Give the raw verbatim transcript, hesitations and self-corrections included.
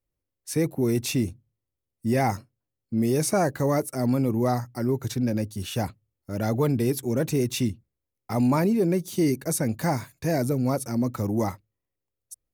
Sai kuwa ya ce, Ya, me ya sa ka watsa mini ruwa a lokacin da nake sha? Ragon da ya tsorata ya ce, Amma ni da nake ƙasanka ta ya zan watsa maka ruwa?